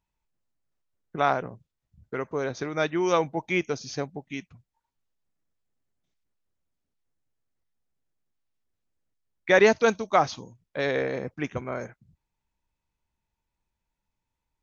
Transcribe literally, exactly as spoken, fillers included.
Claro, pero podría ser una ayuda un poquito, así sea un poquito. ¿Qué harías tú en tu caso? Eh, explícame, a ver.